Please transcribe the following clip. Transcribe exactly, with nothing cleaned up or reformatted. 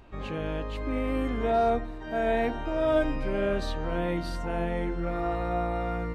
Church below, a wondrous race they run.